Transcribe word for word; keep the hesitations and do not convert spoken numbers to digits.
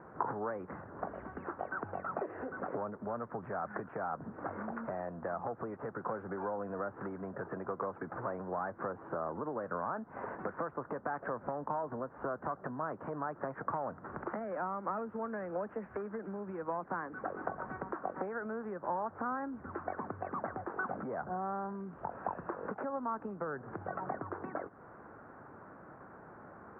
Great. Wonderful job. Good job. And uh, hopefully your tape recorders will be rolling the rest of the evening because Indigo Girls will be playing live for us uh, a little later on. But first, let's get back to our phone calls and let's uh, talk to Mike. Hey, Mike, thanks for calling. Hey, um, I was wondering, what's your favorite movie of all time? Favorite movie of all time? Yeah. Um, To Kill a Mockingbird.